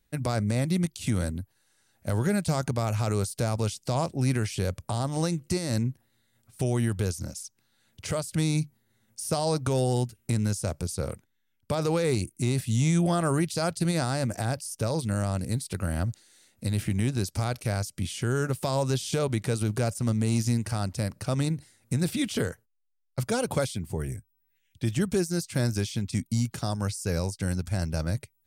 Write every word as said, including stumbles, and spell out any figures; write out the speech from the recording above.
and by Mandy McEwen, and we're going to talk about how to establish thought leadership on LinkedIn for your business. Trust me, solid gold in this episode. By the way, if you want to reach out to me, I am at Stelzner on Instagram. And if you're new to this podcast, be sure to follow this show because we've got some amazing content coming in the future. I've got a question for you. Did your business transition to e-commerce sales during the pandemic?